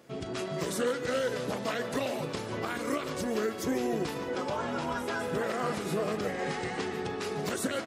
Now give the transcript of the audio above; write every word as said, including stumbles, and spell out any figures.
He said, hey, but my God, I run through and through. The one who was a I said,